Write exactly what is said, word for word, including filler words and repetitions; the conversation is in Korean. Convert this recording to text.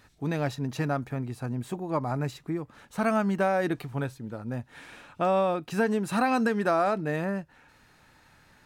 운행하시는 제 남편 기사님 수고가 많으시고요. 사랑합니다. 이렇게 보냈습니다. 네. 어, 기사님 사랑한답니다. 네.